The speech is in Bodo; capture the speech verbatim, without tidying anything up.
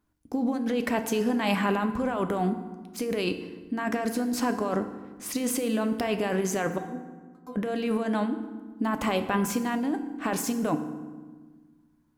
गुबुन रैखाथि होनाय हालामफोराव दं, जेरै नागार्जुन सागर, श्रीशैलम टाइगार रिजार्भआव कदलिवनम, नाथाय बांसिनानो हारसिं दं।